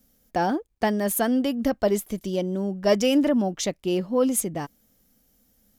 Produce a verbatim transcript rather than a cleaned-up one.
ತ ತನ್ನ ಸಂದಿಗ್ಧ ಪರಿಸ್ಥಿತಿಯನ್ನು ಗಜೇಂದ್ರಮೋಕ್ಷಕ್ಕೆ ಹೋಲಿಸಿದ.